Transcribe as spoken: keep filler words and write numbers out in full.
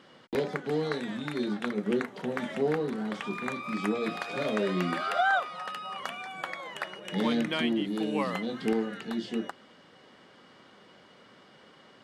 Welcome boy, and he is going to break twenty-four. He wants to thank his wife, Kelly. one ninety-four. And to his mentor and pacer,